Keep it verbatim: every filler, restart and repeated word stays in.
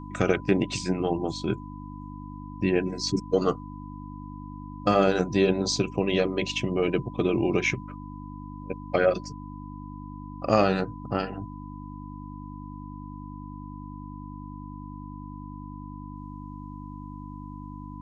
karakterin ikizinin olması. Diğerinin sırf onu. Aynen, diğerinin sırf onu yenmek için böyle bu kadar uğraşıp hayatı. Aynen, aynen.